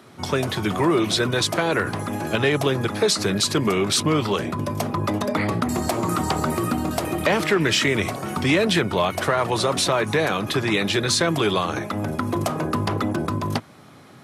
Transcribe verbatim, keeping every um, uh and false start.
cling to the grooves in this pattern, enabling the pistons to move smoothly. After machining, the engine block travels upside down to the engine assembly line.